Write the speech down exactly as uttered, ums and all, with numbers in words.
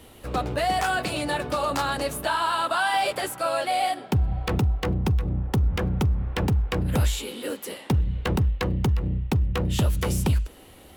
Паперові наркомани, вставайте з колін. Гроші люди, жовтий сніг.